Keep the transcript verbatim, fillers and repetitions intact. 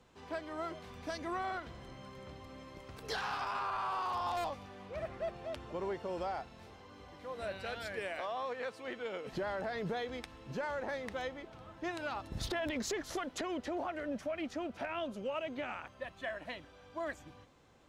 Kangaroo! Kangaroo! Oh! What do we call that? We call that a touchdown. Oh, yes we do. Jarryd Hayne, baby. Jarryd Hayne, baby. Hit it up. Standing six foot two, two hundred twenty-two pounds. What a guy. That's Jarryd Hayne. Where is he?